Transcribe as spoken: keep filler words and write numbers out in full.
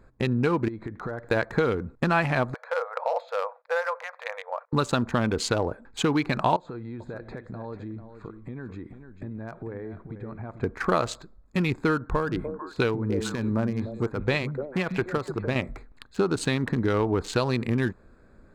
and nobody could crack that code. And I have the code also that I don't give to anyone unless I'm trying to sell it. So we can also use that technology for energy, and that way we don't have to trust any third party. So when you send money with a bank, you have to trust the bank. So the same can go with selling energy.